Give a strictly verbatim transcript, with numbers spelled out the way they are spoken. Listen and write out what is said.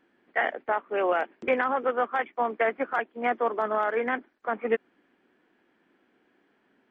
taxıyorlar. Beynəlxalq Qızıl Xaç Komitəsi hakimiyyət orqanları ilə konfiliksiya